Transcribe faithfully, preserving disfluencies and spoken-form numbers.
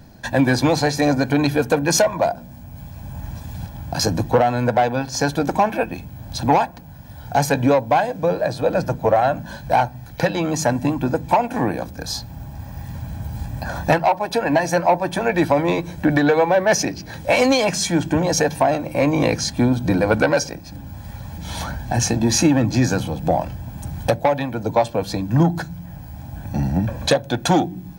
And there's no such thing as the twenty-fifth of December. I said, the Quran and the Bible says to the contrary. I said, what? I said, your Bible as well as the Quran are telling me something to the contrary of this. An opportunity, nice an opportunity for me to deliver my message. Any excuse to me, I said, fine, any excuse, deliver the message. I said, you see, when Jesus was born, according to the Gospel of Saint Luke, mm-hmm. chapter two,